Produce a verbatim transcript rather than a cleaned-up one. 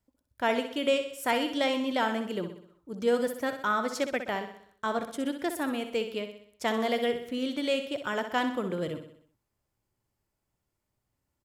കളിക്കിടെ side ലൈനിലാണെങ്കിലും ഉദ്യോഗസ്ഥർ ആവശ്യപ്പെട്ടാൽ അവർ ചുരുക്കസമയത്തേക്ക് ചങ്ങലകൾ ഫീൽഡിലേക്ക് അളക്കാൻ കൊണ്ടുവരും.